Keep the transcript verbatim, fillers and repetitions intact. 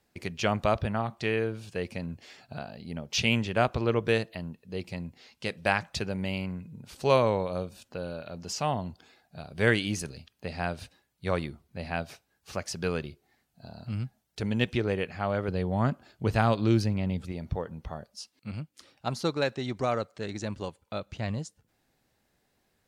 They could jump up an octave. They can, uh, you know, change it up a little bit, and they can get back to the main flow of the of the song uh, very easily. They have yoyu. They have flexibility uh, mm-hmm. to manipulate it however they want without losing any of the important parts. Mm-hmm. I'm so glad that you brought up the example of a pianist.